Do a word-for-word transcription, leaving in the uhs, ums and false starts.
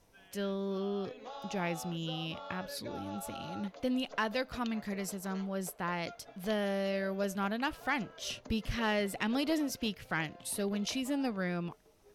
still drives me absolutely insane. Then the other common criticism was that there was not enough French because Emily doesn't speak French. So when she's in the room,